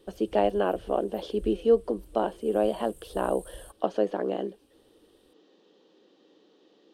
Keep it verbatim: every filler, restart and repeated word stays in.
i Gaernarfon, felly bydd hi o gwmpas i roi help llaw os oes angen.